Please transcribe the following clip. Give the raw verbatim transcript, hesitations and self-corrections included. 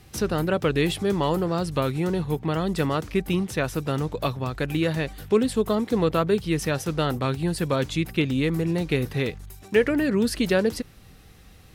आंध्र प्रदेश में माओ नवाज बागियों ने हुक्मरान जमात के तीन सियासतदानों को अगवा कर लिया है। पुलिस हुकाम के मुताबिक ये सियासतदान बागियों से बातचीत के लिए मिलने गए थे। नेटो ने रूस की जानिब से